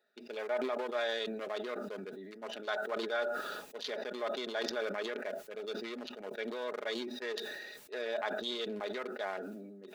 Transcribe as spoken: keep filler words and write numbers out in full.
y celebrar la boda en Nueva York, donde vivimos en la actualidad, o si hacerlo aquí en la isla de Mallorca. Pero decidimos, como tengo raíces eh, aquí en Mallorca, me